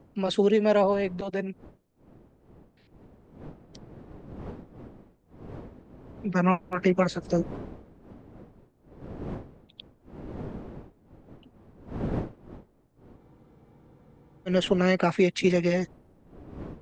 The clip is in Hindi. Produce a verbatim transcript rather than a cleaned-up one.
मसूरी में रहो एक दो दिन। धनौल्टी पड़ सकते हो। मैंने सुना है काफी अच्छी जगह है।